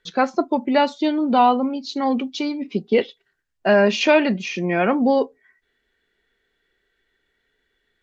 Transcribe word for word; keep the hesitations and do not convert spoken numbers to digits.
Aslında popülasyonun dağılımı için oldukça iyi bir fikir. Ee, şöyle düşünüyorum. Bu